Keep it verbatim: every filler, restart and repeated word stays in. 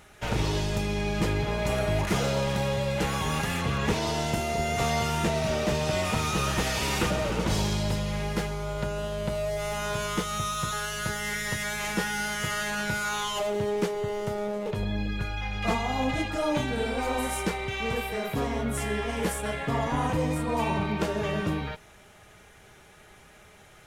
The party's warm.